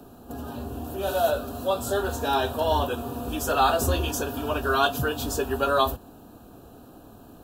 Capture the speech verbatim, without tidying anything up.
We had a one service guy called, and he said, honestly, he said, if you want a garage fridge, he said, you're better off